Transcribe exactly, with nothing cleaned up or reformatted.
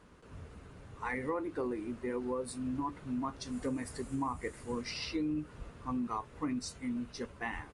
Ironically, there was not much domestic market for Shin Hanga prints in Japan.